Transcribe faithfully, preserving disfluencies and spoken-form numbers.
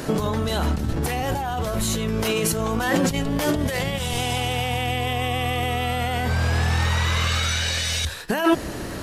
보며 대답 없이 미소만 짓는데